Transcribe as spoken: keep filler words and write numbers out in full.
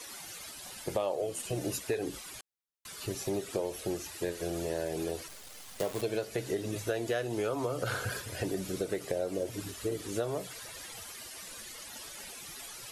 Ben olsun isterim. Kesinlikle olsun isterim yani. Ya bu da biraz pek elimizden gelmiyor ama hani burada pek karar verdiğimiz değiliz ama